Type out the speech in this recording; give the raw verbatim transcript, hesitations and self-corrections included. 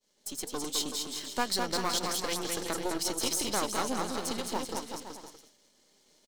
хотите получить. Также на домашних страницах торговых сетей всегда указан автотелефон.